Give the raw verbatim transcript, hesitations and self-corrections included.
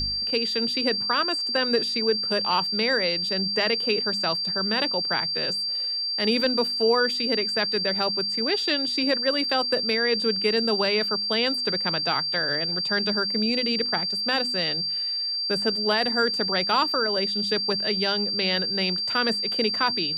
She had promised them that she would put off marriage and dedicate herself to her medical practice. And even before she had accepted their help with tuition, she had really felt that marriage would get in the way of her plans to become a doctor and return to her community to practice medicine. This had led her to break off a relationship with a young man named Thomas Ikini-Kapi,